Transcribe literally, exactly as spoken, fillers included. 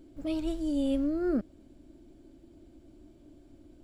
ไม่ได้ยิ้ม